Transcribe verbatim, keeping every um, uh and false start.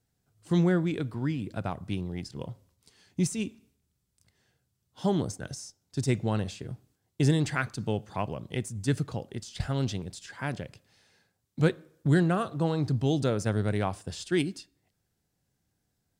from where we agree about being reasonable. You see, homelessness, to take one issue, is an intractable problem. It's difficult, it's challenging, it's tragic. But we're not going to bulldoze everybody off the street.